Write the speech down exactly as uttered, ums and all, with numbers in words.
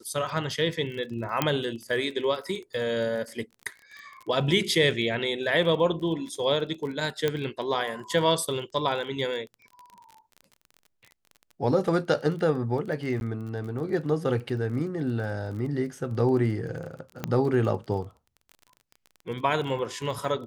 بصراحه انا شايف ان اللي عمل الفريق دلوقتي آه، فليك، وقبليه تشافي. يعني اللعيبه برضو الصغيره دي كلها تشافي اللي مطلعها، يعني تشافي اصلا اللي مطلع لامين يامال. والله طب انت انت بقول لك ايه، من من وجهة نظرك كده، مين ال- مين اللي يكسب دوري دوري الابطال؟ من بعد ما برشلونه خرج